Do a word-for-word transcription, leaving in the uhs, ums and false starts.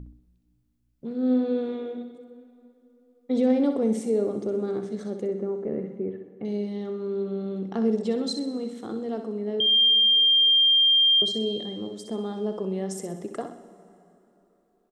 Mm, yo ahí no coincido con tu hermana, fíjate, tengo que decir. Em, a ver, yo no soy muy fan de la comida, yo soy- a mí me gusta más la comida asiática.